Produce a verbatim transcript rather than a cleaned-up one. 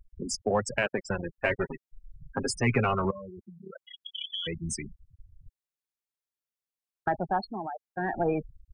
in sports ethics and integrity, and has taken on a role with the U S agency. My professional life currently